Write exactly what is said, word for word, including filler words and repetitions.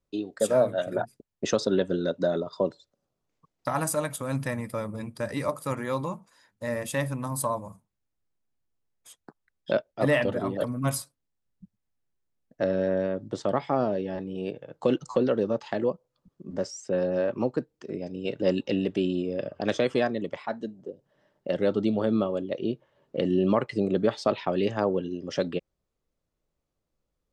ايه مش وكده، قوي آه، لا كده. مش واصل ليفل ده لا خالص. تعال اسالك سؤال تاني. طيب انت ايه اكتر رياضه آه شايف انها صعبه آه، كلعب اكتر او رياضة. كممارسه؟ أه بصراحة يعني كل كل الرياضات حلوة، بس أه ممكن ت- يعني ال- اللي بي انا شايف يعني اللي بيحدد الرياضة دي مهمة ولا ايه، الماركتينج اللي بيحصل حواليها والمشجعين.